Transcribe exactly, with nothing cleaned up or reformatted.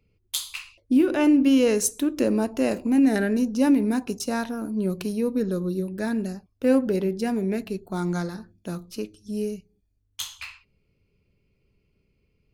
U N B S tute matek me neno ni jami ma kicato nyo kiyubo i lobo Uganda pe obedo jami me kikwangala dok cik ye.